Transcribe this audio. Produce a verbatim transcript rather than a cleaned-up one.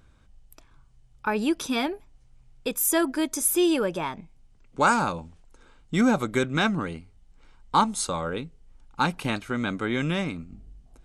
Are you Kim? It's so good to see you again. Wow, you have a good memory. I'm sorry, I can't remember your name.